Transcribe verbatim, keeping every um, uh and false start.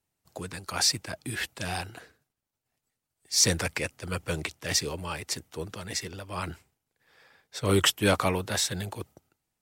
kuitenkaan sitä yhtään sen takia, että mä pönkittäisin omaa itsetuntoani sillä, vaan se on yksi työkalu tässä niin kuin